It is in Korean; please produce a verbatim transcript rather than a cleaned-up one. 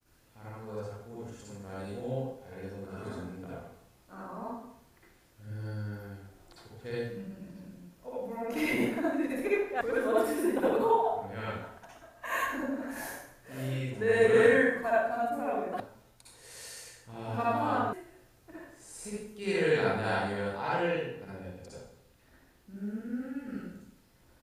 바람보다 작고 주축은 아니고 달래도 나눠진다. 어. 음, 오케이. 음, 어, 뭐게? 왜 맞추신다고? 그러면 이 네, 뇌를 관찰하고 있다. 아, 새끼를 낳냐 아니면 알을 낳냐였죠. 음.